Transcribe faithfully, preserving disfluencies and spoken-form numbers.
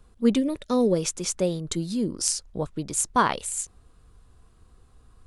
We do not always disdain to use what we despise.